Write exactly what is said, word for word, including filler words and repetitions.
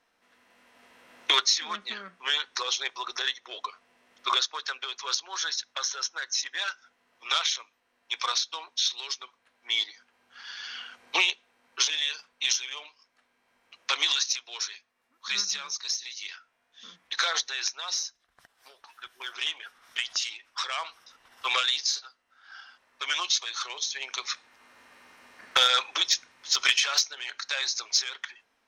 И вот сегодня uh-huh. мы должны благодарить Бога, что Господь нам дает возможность осознать себя в нашем непростом, сложном мире. Мы жили и живем по милости Божией в христианской uh-huh. среде. И каждый из нас мог в любое время прийти в храм, помолиться, помянуть своих родственников, быть сопричастными к таинствам церкви.